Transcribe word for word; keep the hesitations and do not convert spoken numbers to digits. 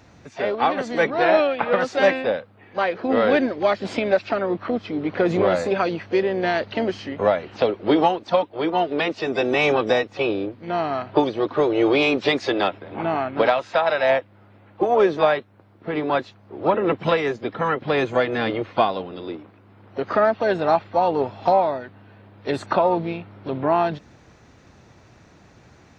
Hey, I respect that. You know I respect that. Like, who right. wouldn't watch the team that's trying to recruit you because you right. want to see how you fit in that chemistry? Right. So we won't talk. We won't mention the name of that team. Nah. Who's recruiting you? We ain't jinxing nothing. Nah. nah. But outside of that, who is like pretty much? What are the players, the current players right now you follow in the league? The current players that I follow hard is Kobe, LeBron.